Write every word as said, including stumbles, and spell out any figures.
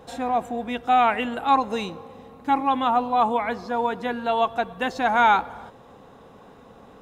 أشرف بقاع الأرض كرمها الله عز وجل وقدسها.